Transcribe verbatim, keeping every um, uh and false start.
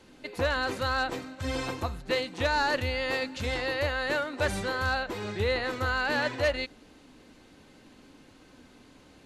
تازه حفظي جارك بس بما دري